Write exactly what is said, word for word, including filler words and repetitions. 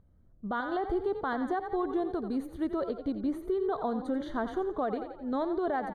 বাংলা থেকে পাঞ্জাব পর্যন্ত বিস্তৃত একটি বিস্তীর্ণ অঞ্চল শাসন করে নন্দ রাজ